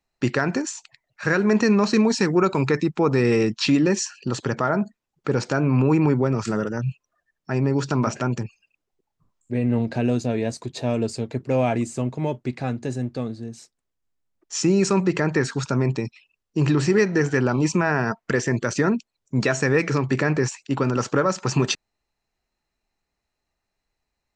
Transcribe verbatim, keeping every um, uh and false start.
picantes. Realmente no soy muy seguro con qué tipo de chiles los preparan, pero están muy, muy buenos, la verdad. A mí me gustan bastante. Ve, nunca los había escuchado, los tengo que probar y son como picantes entonces. Sí, son picantes, justamente. Inclusive desde la misma presentación ya se ve que son picantes y cuando las pruebas, pues mucho.